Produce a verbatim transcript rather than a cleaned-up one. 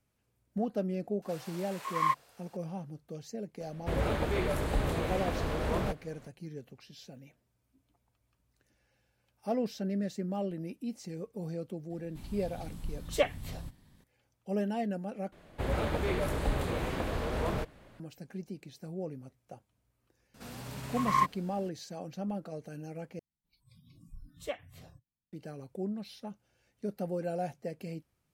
Muutamien kuukausien jälkeen alkoi hahmottua selkeää mallia monta kerta kirjoituksissani. Alussa nimesin mallini itseohjautuvuuden hierarkiaksi. Olen aina rakkaamasta kritiikistä huolimatta. Kummassakin mallissa on samankaltainen rakenne. Pitää olla kunnossa, jotta voidaan lähteä kehittämään.